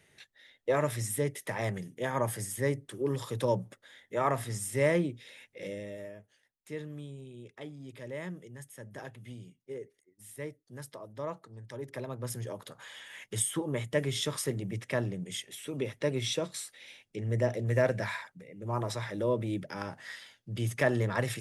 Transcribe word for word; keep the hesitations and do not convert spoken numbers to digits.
اعرف ازاي تتعامل، اعرف ازاي تقول خطاب، اعرف ازاي اه ترمي اي كلام الناس تصدقك بيه، إيه، ازاي الناس تقدرك من طريقة كلامك بس مش اكتر. السوق محتاج الشخص اللي بيتكلم، مش السوق بيحتاج الشخص المد- المدردح، بمعنى صح، اللي هو بيبقى بيتكلم، عارف